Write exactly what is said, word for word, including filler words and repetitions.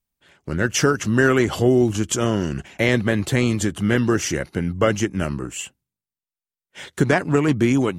When their church merely holds its own and maintains its membership and budget numbers. Could that really be what